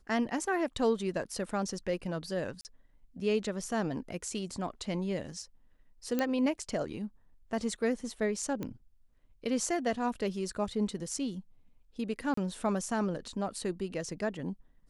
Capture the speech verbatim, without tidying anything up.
And as I have told you that Sir Francis Bacon observes, the age of a salmon exceeds not ten years, so let me next tell you that his growth is very sudden. It is said that after he is got into the sea, he becomes, from a salmonlet not so big as a gudgeon,